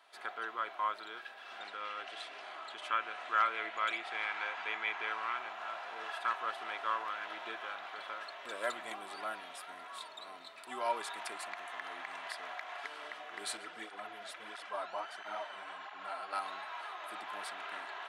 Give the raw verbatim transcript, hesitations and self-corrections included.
Just kept everybody positive and uh, just just tried to rally everybody, saying that they made their run and uh, it was time for us to make our run, and we did that in the first half. Yeah, every game is a learning experience. Um, you always can take something from every game, so this is a big learning experience by boxing out and not allowing fifty points in the paint.